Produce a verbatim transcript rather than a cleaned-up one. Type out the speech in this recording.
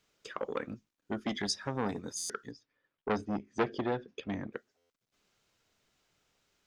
Cowling, who features heavily in this series, was the executive commander.